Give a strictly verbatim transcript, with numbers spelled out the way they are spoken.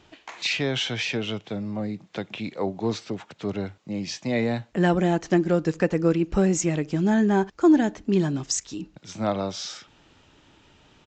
Cieszę się, że ten mój taki Augustów, który nie istnieje. Laureat nagrody w kategorii Poezja Regionalna Konrad Milanowski znalazł